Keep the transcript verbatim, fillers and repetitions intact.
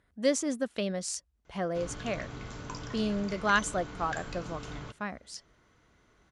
This is the famous Pele's hair, being the glass-like product of volcanic fires.